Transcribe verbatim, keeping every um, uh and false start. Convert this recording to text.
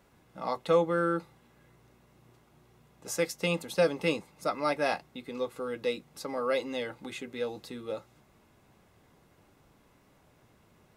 October the sixteenth or seventeenth, something like that. You can look for a date somewhere right in there. We should be able to uh,